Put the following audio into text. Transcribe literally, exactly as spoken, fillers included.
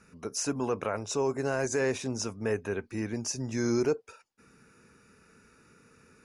but similar branch organisations have made their appearance in Europe.